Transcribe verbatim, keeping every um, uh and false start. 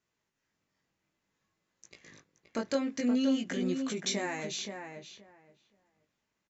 потом ты мне игры не включаешь